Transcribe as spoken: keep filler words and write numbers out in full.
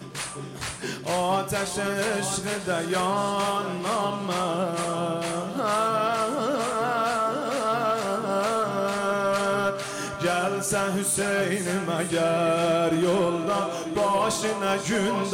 آتش عشق دیان آمد Gəlsə Hüseyin əgər yolda başına gün